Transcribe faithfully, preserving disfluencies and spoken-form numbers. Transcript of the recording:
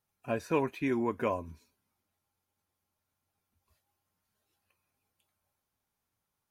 I thought you were gone.